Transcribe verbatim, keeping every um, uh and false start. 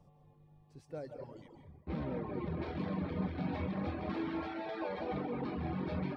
to stage volume.